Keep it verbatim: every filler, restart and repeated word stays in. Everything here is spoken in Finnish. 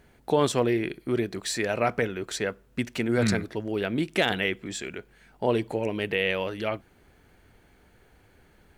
konsoliyrityksiä, räpellyksiä pitkin yhdeksänkymmentäluvun ja mikään ei pysynyt. Oli kolme D ja